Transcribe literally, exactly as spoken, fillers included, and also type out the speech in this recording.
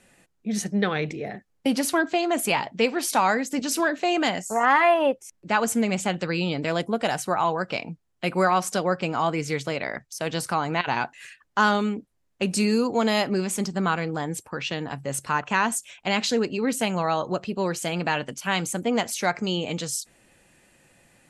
You just had no idea. They just weren't famous yet. They were stars. They just weren't famous. Right. That was something they said at the reunion. They're like, look at us. We're all working. Like, we're all still working all these years later. So just calling that out. Um, I do want to move us into the modern lens portion of this podcast. And actually what you were saying, Laurel, what people were saying about at the time, something that struck me and just